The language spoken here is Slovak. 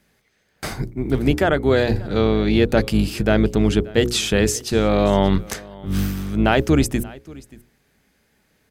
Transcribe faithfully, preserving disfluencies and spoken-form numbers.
V Nikarague je takých, dajme tomu, že päť šesť najturistických